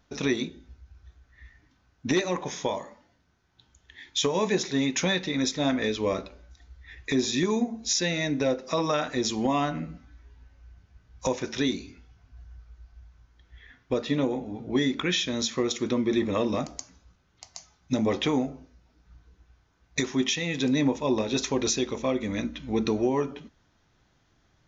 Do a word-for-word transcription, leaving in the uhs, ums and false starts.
three, they are kuffar. So obviously Trinity in Islam is what? Is you saying that Allah is one of three. But you know, we Christians, first, we don't believe in Allah. Number two, if we change the name of Allah just for the sake of argument with the word